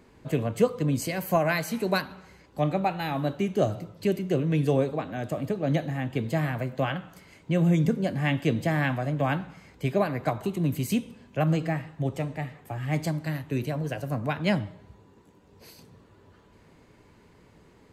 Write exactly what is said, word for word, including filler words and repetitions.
chuyển khoản trước thì mình sẽ free ship cho bạn. Còn các bạn nào mà tin tưởng chưa tin tưởng với mình rồi, các bạn chọn hình thức là nhận hàng kiểm tra hàng và thanh toán. Nhưng hình thức nhận hàng kiểm tra hàng và thanh toán thì các bạn phải cọc trước cho mình phí ship năm mươi k, một trăm k và hai trăm k tùy theo mức giá sản phẩm của bạn nhé.